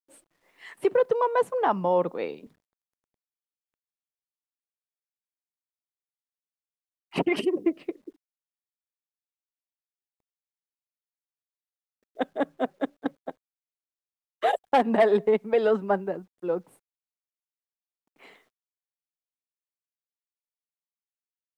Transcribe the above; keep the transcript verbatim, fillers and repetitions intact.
Sí, pero tu mamá es un amor, güey. Ándale, me los mandas vlogs.